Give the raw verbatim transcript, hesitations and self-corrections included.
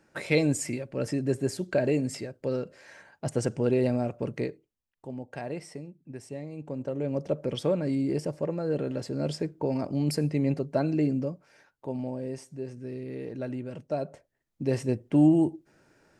urgencia, por así, desde su carencia, po- hasta se podría llamar, porque como carecen, desean encontrarlo en otra persona y esa forma de relacionarse con un sentimiento tan lindo como es desde la libertad, desde tú